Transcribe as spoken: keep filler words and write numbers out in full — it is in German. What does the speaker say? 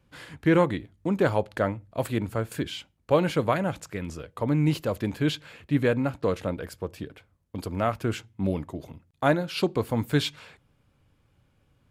Pierogi und der Hauptgang auf jeden Fall Fisch. Polnische Weihnachtsgänse kommen nicht auf den Tisch, die werden nach Deutschland exportiert. Und zum Nachtisch Mohnkuchen. Eine Schuppe vom Fisch